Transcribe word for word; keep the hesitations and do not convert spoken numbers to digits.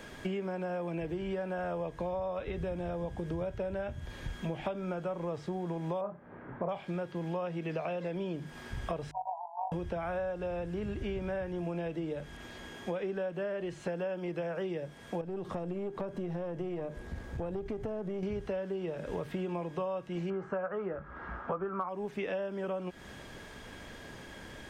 إمامنا ونبينا وقائدنا وقدوتنا محمد رسول الله رحمة الله للعالمين، أرسله الله تعالى للإيمان مناديا وإلى دار السلام داعيا وللخليقة هاديا ولكتابه تاليا وفي مرضاته ساعيا وبالمعروف آمرا